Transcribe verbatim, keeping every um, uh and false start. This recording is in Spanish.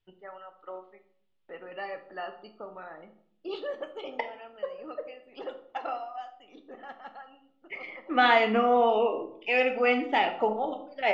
que a una profe, pero era de plástico, mae. Y la señora me dijo que sí lo estaba vacilando. Mae, no, qué vergüenza. ¿Cómo?